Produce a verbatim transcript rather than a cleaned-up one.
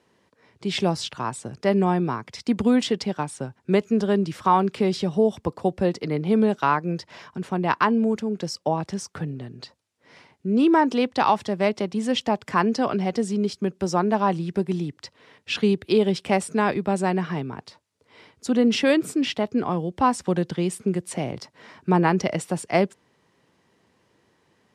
Die Schlossstraße, der Neumarkt, die Brühlsche Terrasse, mittendrin die Frauenkirche hoch bekuppelt, in den Himmel ragend und von der Anmutung des Ortes kündend. Niemand lebte auf der Welt, der diese Stadt kannte und hätte sie nicht mit besonderer Liebe geliebt, schrieb Erich Kästner über seine Heimat. Zu den schönsten Städten Europas wurde Dresden gezählt. Man nannte es das Elb